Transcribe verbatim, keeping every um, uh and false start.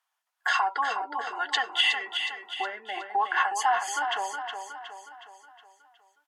卡多尔沃德镇区为美国堪萨斯州